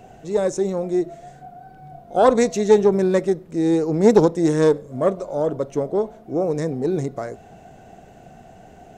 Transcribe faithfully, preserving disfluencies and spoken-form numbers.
जी ऐसे ही होंगी। और भी चीज़ें जो मिलने की उम्मीद होती है मर्द और बच्चों को, वो उन्हें मिल नहीं पाएगी।